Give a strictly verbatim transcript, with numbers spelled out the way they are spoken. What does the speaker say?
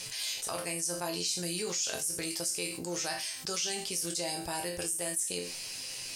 Organizowaliśmy już w Zbylitowskiej Górze dożynki z udziałem pary prezydenckiej